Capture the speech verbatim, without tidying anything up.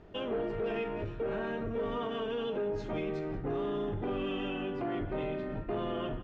And wild and sweet the words repeat of